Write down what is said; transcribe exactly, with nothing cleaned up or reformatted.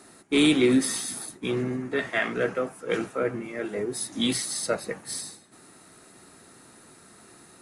He lives in the hamlet of Elford near Lewes, East Sussex.